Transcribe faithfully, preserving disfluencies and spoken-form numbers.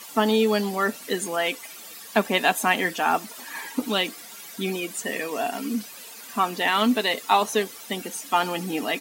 funny when Worf is like, okay, that's not your job. Like, you need to um, calm down. But I also think it's fun when he, like,